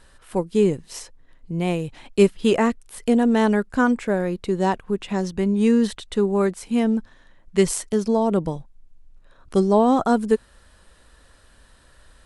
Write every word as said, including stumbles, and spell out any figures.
forgives. Nay, if he acts in a manner contrary to that which has been used towards him, this is laudable. The law of the